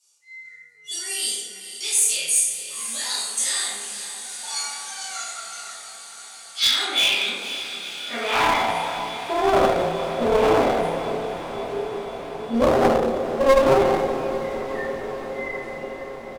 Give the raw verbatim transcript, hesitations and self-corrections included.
Three biscuits. Well done. How many? Eleven. Four. Eleven. One. Four.